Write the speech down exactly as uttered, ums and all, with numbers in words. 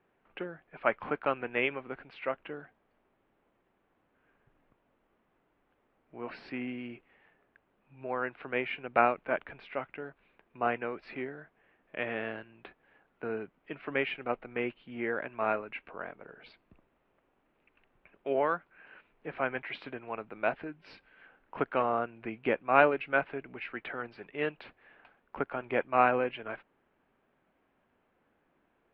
If I click on the name of the constructor, we'll see more information about that constructor, my notes here, and the information about the make, year, and mileage parameters. Or, if I'm interested in one of the methods, click on the get mileage method, which returns an int. Click on get mileage, and I've